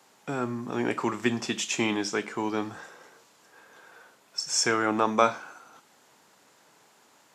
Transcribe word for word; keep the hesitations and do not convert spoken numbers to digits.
Um, I think they're called vintage tuners, they call them. That's the serial number.